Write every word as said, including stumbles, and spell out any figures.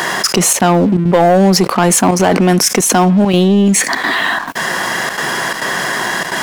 que são bons e quais são os alimentos que são ruins.